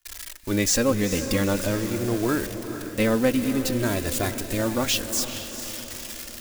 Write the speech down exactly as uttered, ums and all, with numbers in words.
When they settle here, they dare not utter even a word. They are ready even to deny the fact that they are Russians.